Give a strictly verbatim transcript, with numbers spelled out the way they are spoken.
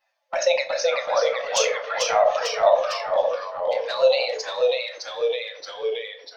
I think I think I think for sure, for sure, for sure. Ability, ability, ability, ability.